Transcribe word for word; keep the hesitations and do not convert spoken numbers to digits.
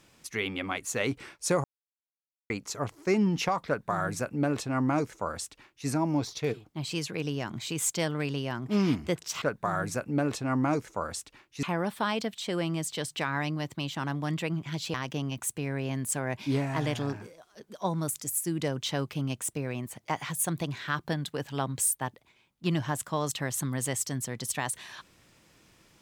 dream, you might say. So her treats are thin chocolate bars that melt in her mouth first. She's almost two. Now, she's really young. She's still really young. Mm. The t- chocolate bars that melt in her mouth first. She's terrified of chewing is just jarring with me, Sean. I'm wondering, has she a gagging experience or a, yeah. a little, almost a pseudo-choking experience? Has something happened with lumps that, you know, has caused her some resistance or distress?